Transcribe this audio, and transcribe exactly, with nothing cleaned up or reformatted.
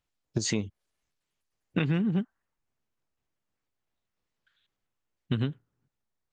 Sí. Ujú, ujú, ujú.